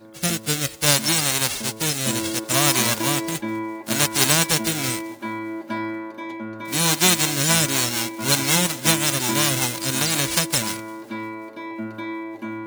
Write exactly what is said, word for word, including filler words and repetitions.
بل محتاجين إلى السكون والاستقرار والراحة التي لا تتم بوجود النهار والنور. جعل الله الليل سكن